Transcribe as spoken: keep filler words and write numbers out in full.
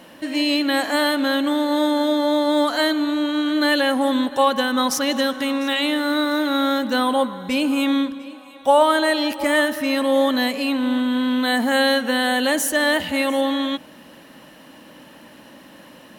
الذين آمنوا أن لهم قدم صدق عند ربهم قال الكافرون إن هذا لساحر